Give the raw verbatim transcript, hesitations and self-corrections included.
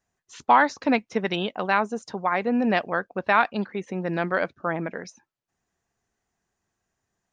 Sparse connectivity allows us to widen the network without increasing the number of parameters.